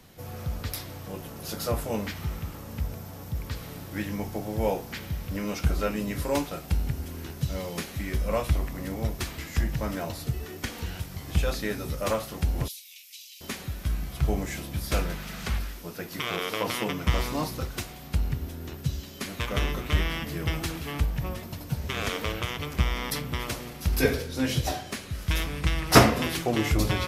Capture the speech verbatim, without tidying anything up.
Вот саксофон, видимо, побывал немножко за линией фронта, вот, и раструб у него чуть-чуть помялся. Сейчас я этот раструб с помощью специальных вот таких вот фасонных оснасток я покажу, как я это делаю. Так, значит, с помощью вот этих